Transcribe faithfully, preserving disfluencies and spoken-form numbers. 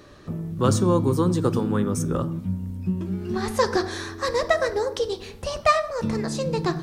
場所はご存知かと思いますが。まさかあなたがのんきにティータイムを楽しんでた